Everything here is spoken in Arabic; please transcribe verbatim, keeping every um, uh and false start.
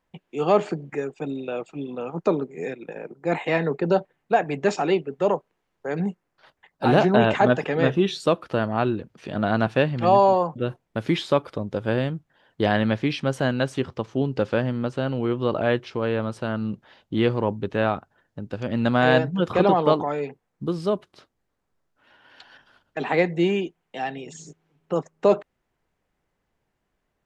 يغير في الج... في ال... في الغطا الج- الجرح يعني وكده، لا بيتداس عليه بيتضرب، فاهمني؟ عن لا، جون ويك ما حتى في ما كمان. فيش سقطة يا معلم، في انا انا فاهم ان انت اه ده ما فيش سقطة، انت فاهم؟ يعني ما فيش مثلا الناس يخطفوه، انت فاهم، مثلا ويفضل قاعد شوية مثلا يهرب بتاع، انت فاهم، انما ايوه، انت إنه بتتكلم يتخطف عن طل. الواقعيه. بالظبط. الحاجات دي يعني س- تفتقر